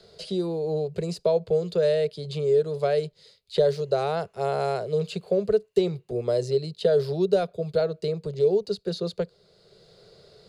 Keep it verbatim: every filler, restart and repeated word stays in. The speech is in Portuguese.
Acho que o, o principal ponto é que dinheiro vai te ajudar a... Não te compra tempo, mas ele te ajuda a comprar o tempo de outras pessoas para